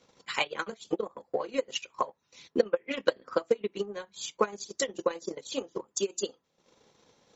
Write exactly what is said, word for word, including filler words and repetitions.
海洋的行动很活跃的时候，那么日本和菲律宾呢关系政治关系呢迅速接近。